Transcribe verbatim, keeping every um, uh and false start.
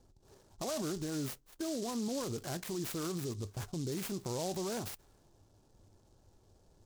However, there is still one more that actually serves as the foundation for all the rest.